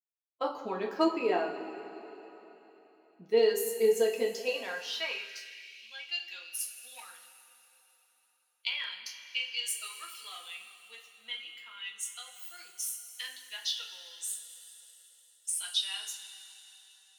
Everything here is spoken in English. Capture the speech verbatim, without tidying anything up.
A cornucopia. This is a container shaped like a goat's horn, and it is overflowing with many kinds of fruits and vegetables, such as